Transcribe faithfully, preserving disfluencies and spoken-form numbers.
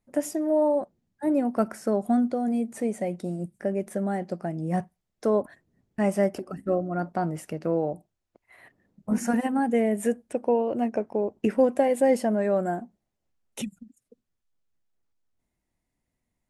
私も何を隠そう、本当につい最近いっかげつまえとかにやっと滞在許可証をもらったんですけど、もうそれまでずっとこう、なんかこう、違法滞在者のような気持ち